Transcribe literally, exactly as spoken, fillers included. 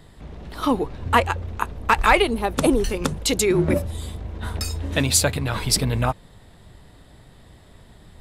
No, I, I, I, I didn't have anything to do with... Any second now, he's gonna knock...